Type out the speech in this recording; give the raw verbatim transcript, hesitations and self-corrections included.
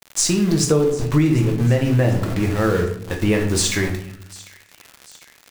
It seemed as though the breathing of many men could be heard at the end of the street.